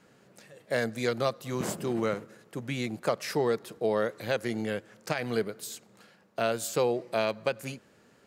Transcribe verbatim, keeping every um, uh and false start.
And we are not used to, uh, to being cut short or having uh, time limits. Uh, so, uh, but we